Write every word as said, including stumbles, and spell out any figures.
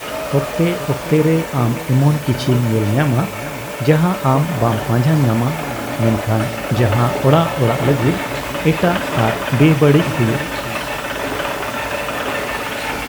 ᱚᱠᱛᱮ ᱚᱠᱛᱮ ᱨᱮ ᱟᱢ ᱮᱢᱚᱱ ᱠᱤᱪᱷᱤᱢ ᱧᱮᱞ ᱧᱟᱢᱟ ᱡᱟᱦᱟᱸ ᱟᱢ ᱵᱟᱢ ᱯᱟᱸᱡᱟ ᱧᱟᱢᱟ, ᱢᱮᱱᱠᱷᱟᱱ ᱡᱟᱦᱟᱸ ᱚᱲᱟᱜ ᱚᱲᱟᱜ ᱞᱟᱹᱜᱤᱫ ᱮᱴᱟᱜ ᱟᱨ ᱵᱮᱼᱵᱟᱹᱲᱤᱡ ᱦᱩᱭᱩᱜ᱾